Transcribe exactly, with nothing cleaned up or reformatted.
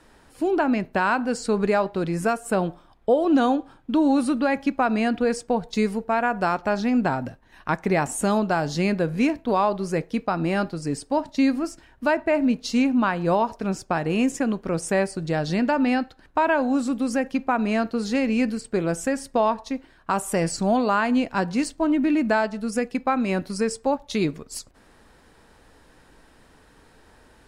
fundamentada sobre autorização ou não do uso do equipamento esportivo para a data agendada. A criação da agenda virtual dos equipamentos esportivos vai permitir maior transparência no processo de agendamento para uso dos equipamentos geridos pela Cesporte, acesso online à disponibilidade dos equipamentos esportivos.